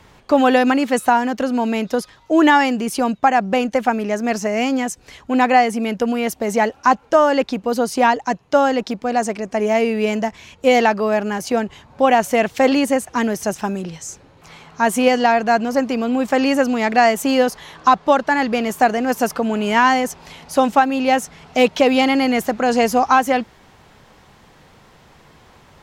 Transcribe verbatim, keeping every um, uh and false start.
Como lo he manifestado en otros momentos, una bendición para veinte familias mercedeñas, un agradecimiento muy especial a todo el equipo social, a todo el equipo de la Secretaría de Vivienda y de la Gobernación por hacer felices a nuestras familias. Así es, la verdad nos sentimos muy felices, muy agradecidos, aportan al bienestar de nuestras comunidades, son familias eh, que vienen en este proceso hacia el